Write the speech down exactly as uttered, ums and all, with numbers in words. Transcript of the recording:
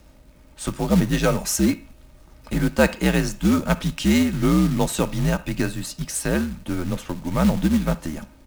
Ce programme est déjà lancé et le T A C R S deux impliquait le lanceur binaire Pegasus X L de Northrop Grumman en deux mille vingt et un.